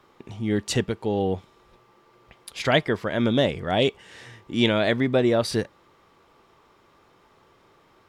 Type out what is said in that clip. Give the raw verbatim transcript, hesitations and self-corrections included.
your typical striker for M M A, right? You know, everybody else